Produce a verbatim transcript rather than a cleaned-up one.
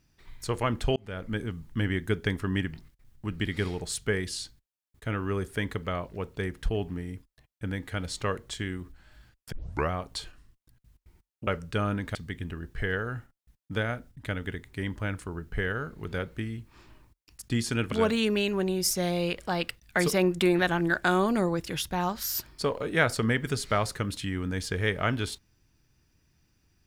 So if I'm told that, maybe a good thing for me to would be to get a little space, kind of really think about what they've told me, and then kind of start to think about what I've done and kind of begin to repair that, kind of get a game plan for repair. Would that be decent advice? What do you mean when you say, like, are so, you saying doing that on your own or with your spouse? So, uh, yeah, so maybe the spouse comes to you and they say, hey, I'm just